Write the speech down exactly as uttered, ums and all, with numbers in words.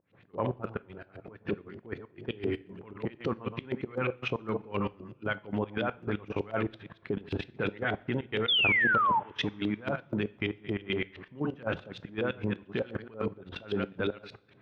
Vamos a terminar con este bloque. Eh, porque esto no tiene que ver solo con la comodidad de los hogares que necesitan llegar, tiene que ver también con la posibilidad de que eh, muchas actividades industriales puedan pensar en instalarse